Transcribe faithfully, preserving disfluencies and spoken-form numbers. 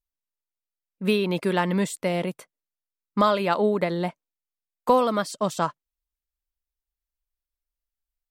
Viinikylän mysteerit. Malja Uudelle. Kolmas osa.